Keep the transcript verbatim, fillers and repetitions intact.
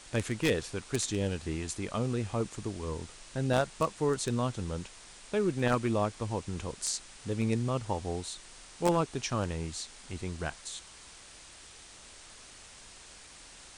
They forget that Christianity is the only hope for the world, and that, but for its enlightenment, they would now be like the Hottentots, living in mud hovels, or like the Chinese, eating rats.